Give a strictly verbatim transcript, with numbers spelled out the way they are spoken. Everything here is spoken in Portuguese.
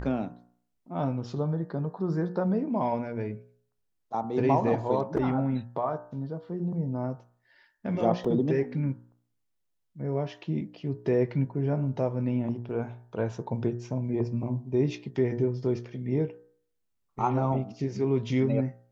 Sul-Americano? Ah, no Sul-Americano o Cruzeiro tá meio mal, né, velho? Tá meio Três mal, não. Foi derrotas e eliminado. um empate, né? Já foi eliminado. É, mas eu Já acho que foi o eliminado. técnico, eu acho que, que o técnico já não tava nem aí pra, pra essa competição mesmo, não. Desde que perdeu os dois primeiros, Ah, ele já meio que não. desiludiu, Ne- né?